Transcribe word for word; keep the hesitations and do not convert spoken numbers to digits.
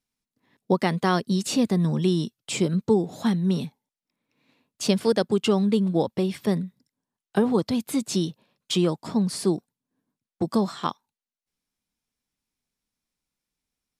我感到一切的努力全部幻灭。前夫的不忠令我悲愤，而我对自己只有控诉，不够好。